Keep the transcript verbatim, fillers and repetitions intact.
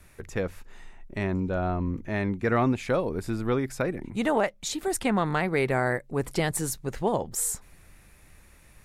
Tiff, and um, and get her on the show. This is really exciting. You know what? She first came on my radar with Dances with Wolves.